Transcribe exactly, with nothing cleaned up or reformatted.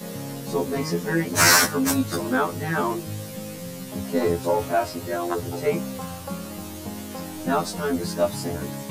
So it makes it very easy for me to mount down. Okay, it's all passing down with the tape. Now it's time to stuff sand.